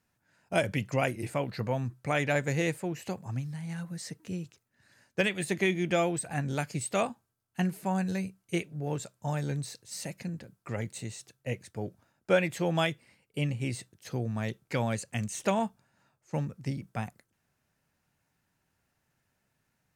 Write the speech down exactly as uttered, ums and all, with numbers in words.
Oh, it'd be great if Ultra Bomb played over here, full stop. I mean, they owe us a gig. Then it was the Goo Goo Dolls and Lucky Star. And finally, it was Ireland's second greatest export, Bernie Tormé in his Tormé Guys and Star from the back